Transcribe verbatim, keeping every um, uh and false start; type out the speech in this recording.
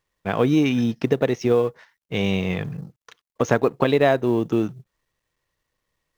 Ah, oye, ¿y qué te pareció? em, o sea, ¿cu- ¿cuál era tu, tu,